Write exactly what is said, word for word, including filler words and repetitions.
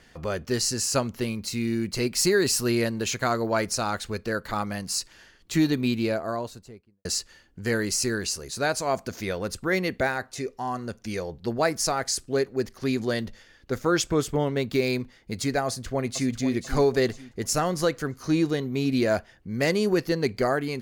But this is something to take seriously, and the Chicago White Sox, with their comments to the media, are also taking this very seriously. So that's off the field. Let's bring it back to on the field. The White Sox split with Cleveland. The first postponement game in two thousand twenty-two due to COVID. It sounds like from Cleveland media, many within the Guardian